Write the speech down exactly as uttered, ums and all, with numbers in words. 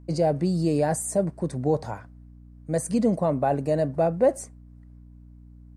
ጃብዬ ያሰብኩት ቦታ መስጊድ እንኳን ባልገነባበት